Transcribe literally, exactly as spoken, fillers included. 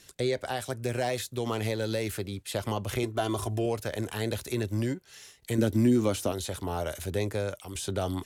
En je hebt eigenlijk de reis door mijn hele leven... die zeg maar begint bij mijn geboorte en eindigt in het nu. En dat nu was dan zeg maar, even denken, Amsterdam,